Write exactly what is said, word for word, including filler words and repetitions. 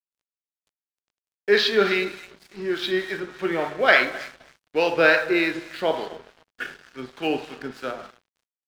issue he, he or she isn't putting on weight, well, there is trouble. There's cause for concern.